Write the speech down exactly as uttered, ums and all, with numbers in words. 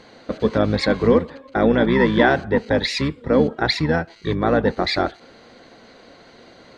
Potamesagrur a una vida ja de per si prou àcida i mala de passar.